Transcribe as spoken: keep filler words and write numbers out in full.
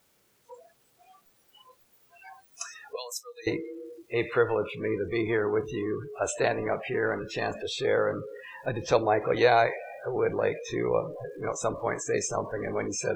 Well, it's really a privilege for me to be here with you, uh, standing up here and a chance to share. And I did tell Michael, yeah, I, I would like to, uh, you know, at some point say something. And when he said